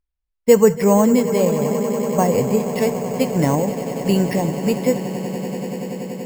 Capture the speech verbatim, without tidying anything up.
They were drawn there by a distress signal being transmitted